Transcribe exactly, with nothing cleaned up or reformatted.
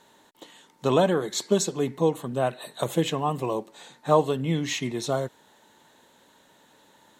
The letter, explicitly pulled from that official envelope, held the news she desired.